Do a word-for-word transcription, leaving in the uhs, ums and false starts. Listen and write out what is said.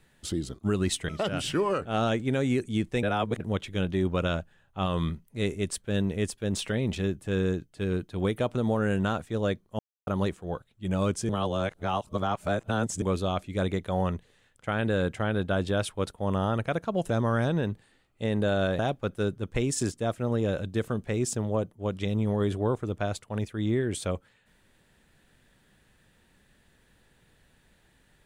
season. Really strange stuff. I'm sure. Uh, you know, you, you think that I would what you're going to do, but uh, um, it, it's been it's been strange to to to wake up in the morning and not feel like, oh, I'm late for work. You know, it's like about fat goes off. You got to get going, trying to trying to digest what's going on. I got a couple of M R N and and uh, that, but the, the pace is definitely a, a different pace than what what Januaries were for the past twenty-three years. So.